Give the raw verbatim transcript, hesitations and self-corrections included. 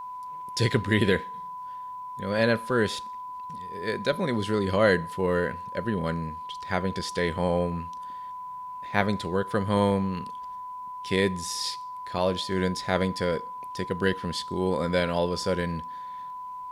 take a breather. You know, and at first, it definitely was really hard for everyone, just having to stay home, having to work from home, kids, college students having to take a break from school, and then all of a sudden